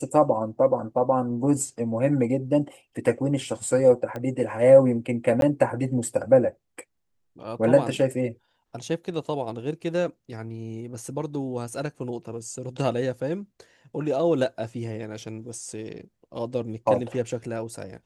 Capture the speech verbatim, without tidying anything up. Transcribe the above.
طبعا طبعا طبعا جزء مهم جدا في تكوين الشخصية وتحديد الحياة، ويمكن كمان تحديد مستقبلك. آه ولا انت طبعا. شايف ايه؟ انا شايف كده طبعا، غير كده يعني. بس برضو هسألك في نقطة، بس رد عليا، فاهم؟ قول لي اه ولا لا فيها يعني، عشان بس اقدر نتكلم حاضر. فيها بشكل اوسع يعني.